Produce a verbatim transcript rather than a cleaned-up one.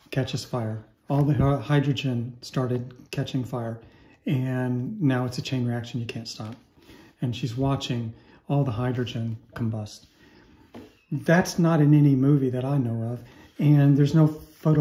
catches fire. All the hydrogen started catching fire, and now it's a chain reaction you can't stop. And she's watching all the hydrogen combust. That's not in any movie that I know of, and there's no